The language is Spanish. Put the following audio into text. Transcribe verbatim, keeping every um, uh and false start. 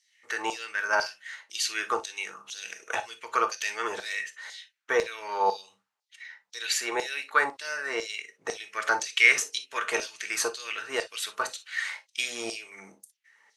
contenido en verdad y subir contenido. O sea, es muy poco lo que tengo en mis redes, pero, pero sí me doy cuenta de, de lo importante que es y porque las utilizo todos los días, por supuesto. Y,